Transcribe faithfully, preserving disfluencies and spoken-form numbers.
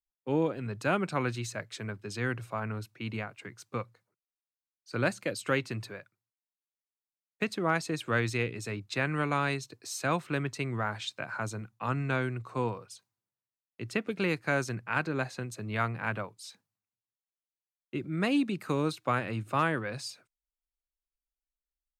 or in the dermatology section of the Zero to Finals Pediatrics book. So let's get straight into it. Pityriasis rosea is a generalized, self-limiting rash that has an unknown cause. It typically occurs in adolescents and young adults. It may be caused by a virus,